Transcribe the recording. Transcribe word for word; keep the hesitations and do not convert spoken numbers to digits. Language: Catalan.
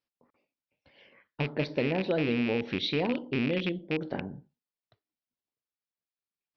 El castellà és la llengua oficial i més important.